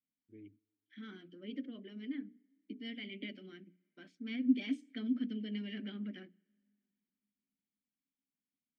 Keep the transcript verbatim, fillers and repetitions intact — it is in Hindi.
जी। हाँ, तो वही तो प्रॉब्लम है ना, इतना टैलेंट है तुम्हारे पास। मैं गैस कम खत्म करने वाला काम बता